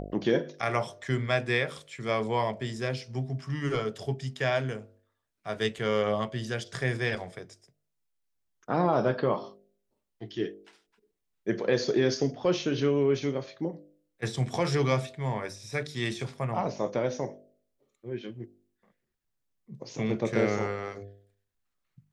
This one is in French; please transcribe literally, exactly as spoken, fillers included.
Ok. Alors que Madère, tu vas avoir un paysage beaucoup plus euh, tropical, avec euh, un paysage très vert en fait. Ah, d'accord. Ok. Et, pour- elles, sont et elles sont proches géo- géographiquement? Elles sont proches géographiquement, ouais, c'est ça qui est surprenant. Ah, c'est intéressant. Oui, j'avoue. Ça peut être Donc, intéressant. euh,